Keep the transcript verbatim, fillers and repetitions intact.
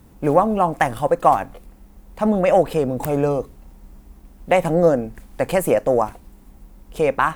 หรือว่ามึงลองแต่งเขาไปก่อนถ้ามึงไม่โอเคมึงค่อยเลิกได้ทั้งเงินแต่แค่เสียตัวโอเคปะ